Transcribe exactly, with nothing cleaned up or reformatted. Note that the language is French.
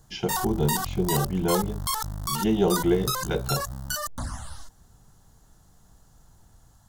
Chapeau d'un dictionnaire bilingue, vieil anglais, latin.